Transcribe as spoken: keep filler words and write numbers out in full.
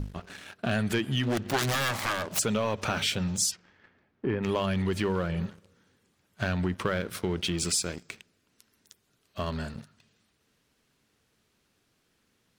and that you would bring our hearts and our passions in line with your own. And we pray it for Jesus' sake. Amen.